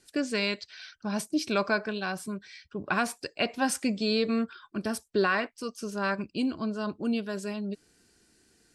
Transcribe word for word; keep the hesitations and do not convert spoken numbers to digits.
gesät, du hast nicht locker gelassen, du hast etwas gegeben und das bleibt sozusagen in unserem universellen